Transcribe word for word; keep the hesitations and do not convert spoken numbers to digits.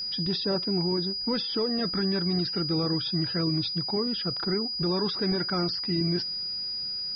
шестидесятым годзе. Вось сёння прэм'ер-міністр Беларусі Міхаіл Мясніковіч адкрыў беларуска-амерыканскі інвестыцыйны